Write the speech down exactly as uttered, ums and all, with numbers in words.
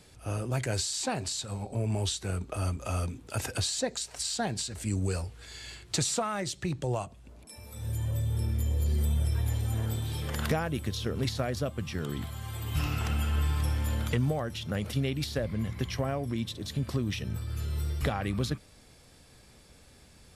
uh, like a sense, almost a, a, a, a sixth sense, if you will, to size people up. Gotti could certainly size up a jury. In March nineteen eighty-seven, the trial reached its conclusion. Gotti was a